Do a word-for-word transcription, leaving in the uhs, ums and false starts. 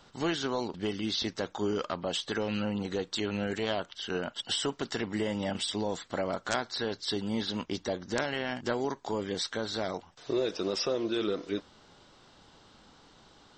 вызвал в Тбилиси такую обостренную негативную реакцию с употреблением слов «провокация», «цинизм» и так далее, Дауркове сказал: «Знаете, на самом деле